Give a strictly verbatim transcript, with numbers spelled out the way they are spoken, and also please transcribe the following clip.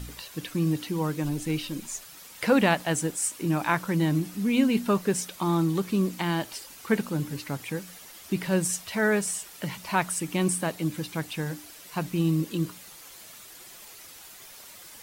between the two organizations. CODAT, as its you know acronym, really focused on looking at critical infrastructure because terrorist attacks against that infrastructure have been increased.